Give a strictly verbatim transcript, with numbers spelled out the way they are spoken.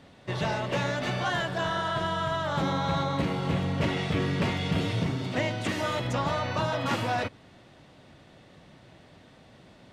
Jardin de printemps, mais tu m'entends pas ma voix.